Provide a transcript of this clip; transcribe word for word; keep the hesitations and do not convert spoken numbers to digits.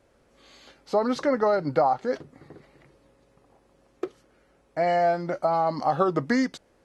So I'm just going to go ahead and dock it. And um, I heard the beeps.